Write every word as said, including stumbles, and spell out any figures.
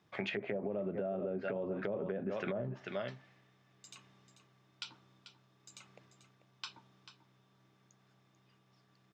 and check out what other data those guys have got about this domain. This domain.